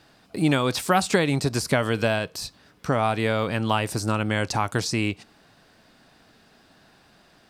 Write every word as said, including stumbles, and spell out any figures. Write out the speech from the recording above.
You know, it's frustrating to discover that pro audio and life is not a meritocracy.